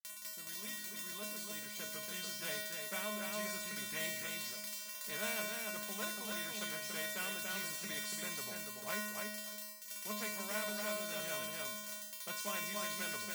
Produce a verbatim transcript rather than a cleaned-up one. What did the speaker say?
The religious leadership of Jesus' day found Jesus to be dangerous. And then the political leadership of today found that Jesus to be expendable. Right? Right? We'll take Barabbas rather than him. Let's find he's expendable.